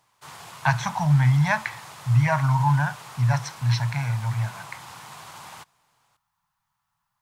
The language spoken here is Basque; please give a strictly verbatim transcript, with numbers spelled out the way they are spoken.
Atzoko umelinak bihar lurruna idatz lezake Elorriagak.